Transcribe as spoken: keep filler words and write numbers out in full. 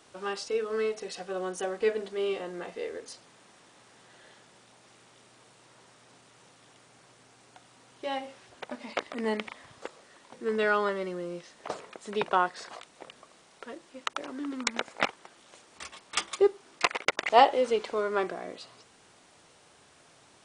of my stablemates, except for the ones that were given to me and my favorites. Yay! Okay, and then, and then they're all my mini-minis. It's a deep box. But yeah, they're all my mini-minis. Yep. That is a tour of my Breyers.